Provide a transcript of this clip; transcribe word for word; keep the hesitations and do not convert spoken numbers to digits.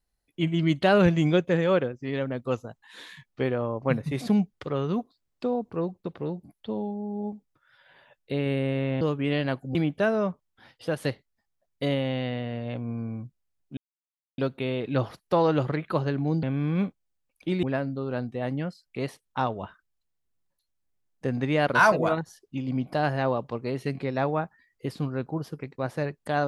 ilimitados en lingotes de oro, si era una cosa. Pero bueno, si es un producto, producto, producto, eh, todos vienen acumulados. Limitado, ya sé. Em, lo que los, todos los ricos del mundo em, y acumulando durante años, que es agua. Tendría Agua. reservas ilimitadas de agua, porque dicen que el agua es un recurso que va a ser cada